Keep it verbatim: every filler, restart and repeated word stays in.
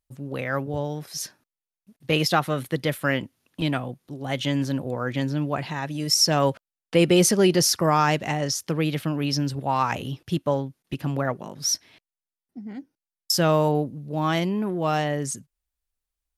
werewolves based off of the different, you know, legends and origins and what have you. So they basically describe as three different reasons why people become werewolves. Mm-hmm. So one was